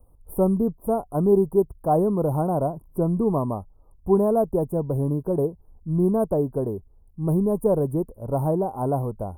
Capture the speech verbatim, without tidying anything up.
संदीपचा अमेरिकेत कायम राहणारा चंदूमामा पुण्याला त्याच्या बहिणीकडे मीनाताईकडे महिन्याच्या रजेत राहायला आला होता.